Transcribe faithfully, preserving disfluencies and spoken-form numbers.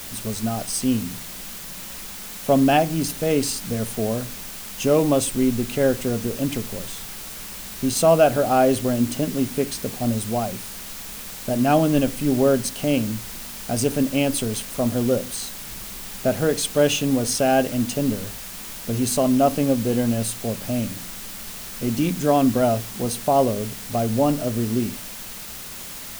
was not seen. From Maggie's face, therefore, Joe must read the character of their intercourse. He saw that her eyes were intently fixed upon his wife, that now and then a few words came, as if in answers from her lips, that her expression was sad and tender, but he saw nothing of bitterness or pain. A deep-drawn breath was followed by one of relief.